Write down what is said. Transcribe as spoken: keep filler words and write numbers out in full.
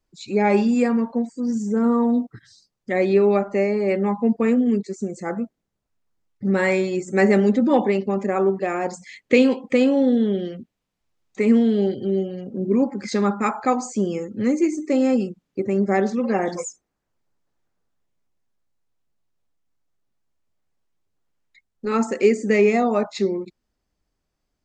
E aí é uma confusão. E aí eu até não acompanho muito, assim, sabe? Mas, mas é muito bom para encontrar lugares. Tem, tem um, tem um, um, um grupo que chama Papo Calcinha. Nem sei se tem aí, porque tem em vários lugares. Nossa, esse daí é ótimo.